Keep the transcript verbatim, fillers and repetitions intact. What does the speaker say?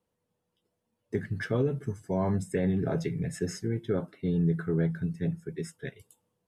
The controller performs any logic necessary to obtain the correct content for display.